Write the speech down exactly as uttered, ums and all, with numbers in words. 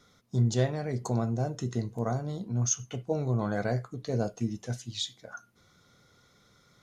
In genere i comandanti temporanei non sottopongono le reclute ad attività fisica.